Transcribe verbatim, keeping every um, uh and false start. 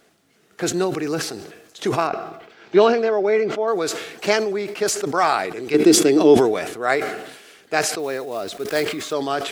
because nobody listened. It's too hot. The only thing they were waiting for was, can we kiss the bride and get this thing over with, right? That's the way it was. But thank you so much.